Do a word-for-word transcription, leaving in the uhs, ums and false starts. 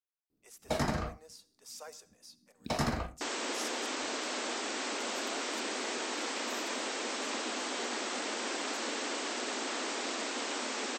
It's this willingness, decisiveness, and resilience.